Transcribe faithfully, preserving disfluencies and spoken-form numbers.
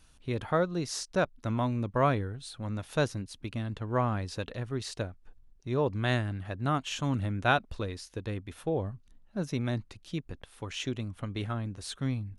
He had hardly stepped among the briars when the pheasants began to rise at every step. The old man had not shown him that place the day before, as he meant to keep it for shooting from behind the screen.